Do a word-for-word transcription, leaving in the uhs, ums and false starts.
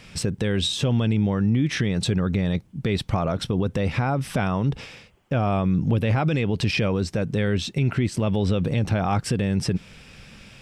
is that there's so many more nutrients in organic-based products, but what they have found, um, what they have been able to show is that there's increased levels of antioxidants and